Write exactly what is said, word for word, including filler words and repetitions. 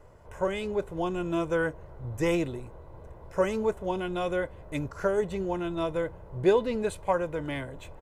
praying with one another daily, praying with one another, encouraging one another, building this part of their marriage.